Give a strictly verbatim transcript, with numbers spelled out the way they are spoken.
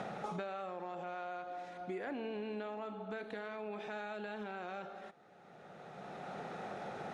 أخبارها بأن ربك أوحى لها